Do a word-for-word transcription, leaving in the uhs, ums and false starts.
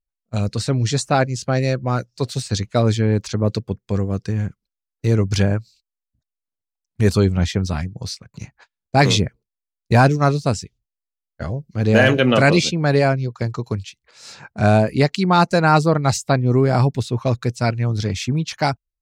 To se může stát, nicméně má to, co jsi říkal, že je třeba to podporovat, je, je dobře. Je to i v našem zájmu ostatně. Takže, hmm. já jdu na dotazy. Jo? Mediální, ne, tradiční dotazy. Mediální okénko končí. Uh, jaký máte názor na Staňuru? Já ho poslouchal v kecárně Ondřeje Šimíčka.